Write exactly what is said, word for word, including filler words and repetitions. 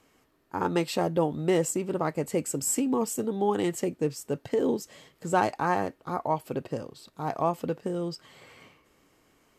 I make sure I don't miss, even if I can take some C MOS in the morning and take the, the pills, because I, I, I offer the pills. I offer the pills.